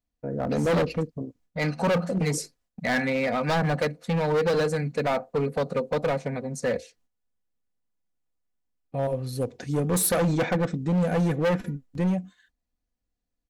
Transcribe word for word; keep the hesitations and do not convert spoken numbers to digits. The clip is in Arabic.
يعني ده مش بالظبط. ينفع. يعني الكرة بتتنسي، يعني مهما كانت في موهبة لازم تلعب كل فترة وفترة عشان ما تنساش. اه بالظبط، هي بص اي حاجه في الدنيا، اي هوايه في الدنيا